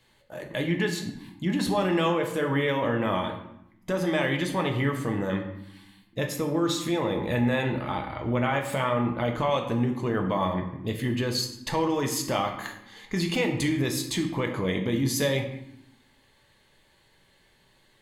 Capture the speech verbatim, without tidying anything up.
Uh, you just you just want to know if they're real or not. Doesn't matter. You just want to hear from them. It's the worst feeling. And then uh, what I've found, I call it the nuclear bomb. If you're just totally stuck, because you can't do this too quickly, but you say,